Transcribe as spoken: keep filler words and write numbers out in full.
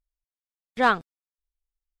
让